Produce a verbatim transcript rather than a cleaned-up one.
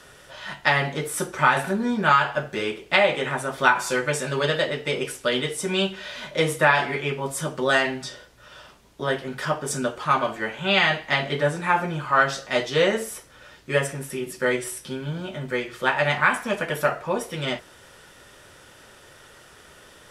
And it's surprisingly not a big egg. It has a flat surface, and the way that they explained it to me is that you're able to blend, like, and cup this in the palm of your hand, and it doesn't have any harsh edges. You guys can see it's very skinny and very flat, and I asked them if I could start posting it.